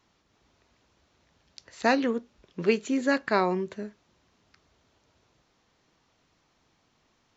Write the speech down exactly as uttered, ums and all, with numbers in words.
салют выйти из аккаунта